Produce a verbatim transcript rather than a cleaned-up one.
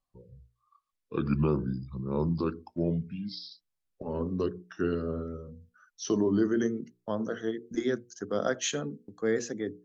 أجنبي يعني عندك ون بيس، وعندك سولو ليفلينج، وعندك الحاجات ديت بتبقى اكشن وكويسه جدا.